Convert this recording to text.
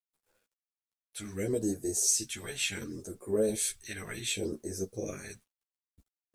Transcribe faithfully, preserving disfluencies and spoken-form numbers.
To remedy this situation, the graph iteration is applied.